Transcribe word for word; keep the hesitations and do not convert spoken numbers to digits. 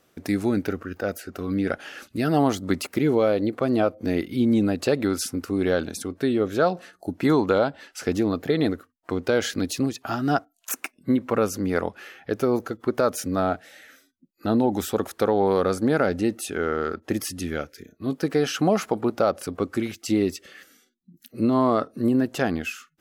Это его интерпретация этого мира. И она может быть кривая, непонятная и не натягиваться на твою реальность. Вот ты ее взял, купил, да, сходил на тренинг, попытаешься натянуть, а она не по размеру. Это вот как пытаться на, на ногу сорок второго размера одеть э, тридцать девятый. Ну, ты, конечно, можешь попытаться покряхтеть, но не натянешь.